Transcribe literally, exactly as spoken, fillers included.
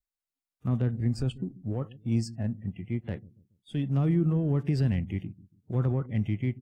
Now that brings us to what is an entity type. So now you know what is an entity. What about entity